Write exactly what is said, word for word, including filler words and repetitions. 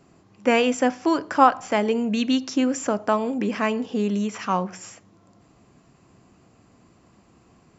there is a food court selling B B Q Sotong behind Halley's house